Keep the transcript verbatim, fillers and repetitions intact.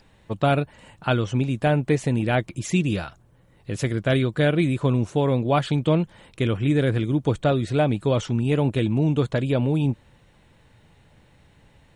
derrotar a los militantes en Irak y Siria. El secretario Kerry dijo en un foro en Washington que los líderes del grupo Estado Islámico asumieron que el mundo estaría muy